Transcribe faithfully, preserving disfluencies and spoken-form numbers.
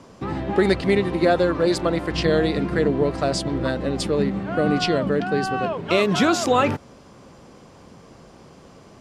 bring the community together, raise money for charity, and create a world-class swim event. And it's really grown each year. I'm very pleased with it. And just like